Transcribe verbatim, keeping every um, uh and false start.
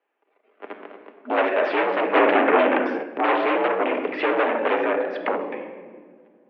La estación se encuentra en ruinas, no siendo jurisdicción de la empresa de transporte.